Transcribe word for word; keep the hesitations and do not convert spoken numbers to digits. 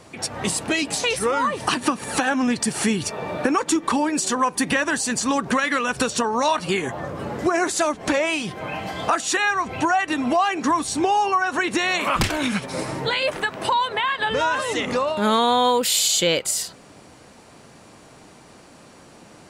He speaks He's truth. Right. I've a family to feed, and not two coins to rub together since Lord Gregor left us to rot here. Where's our pay? Our share of bread and wine grows smaller every day. Leave the poor man alone. Oh, shit.